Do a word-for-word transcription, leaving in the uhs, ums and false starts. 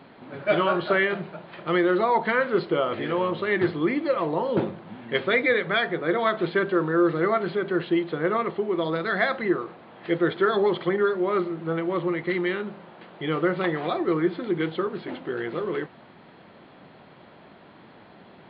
You know what I'm saying? I mean, there's all kinds of stuff. You know what I'm saying? Just leave it alone. If they get it back and they don't have to set their mirrors, they don't have to set their seats, and they don't have to fool with all that, they're happier. If their steering wheel's cleaner it was than it was when it came in, you know, they're thinking, well, I really, this is a good service experience. I really